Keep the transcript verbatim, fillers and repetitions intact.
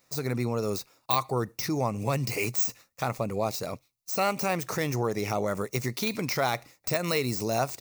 also going to be one of those awkward two-on-one dates. Kind of fun to watch, though. Sometimes cringeworthy, however. If you're keeping track, ten ladies left,